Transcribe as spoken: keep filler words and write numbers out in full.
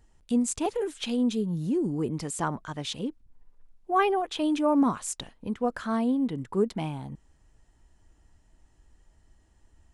Instead of changing you into some other shape, why not change your master into a kind and good man?